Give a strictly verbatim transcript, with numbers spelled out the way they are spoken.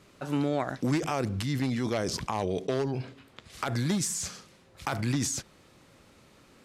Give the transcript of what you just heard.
more. We are giving you guys our all, at least, at least